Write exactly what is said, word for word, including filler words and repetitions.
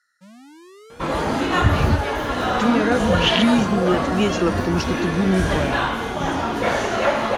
ты мне раз в жизни не ответила, потому что ты глупая.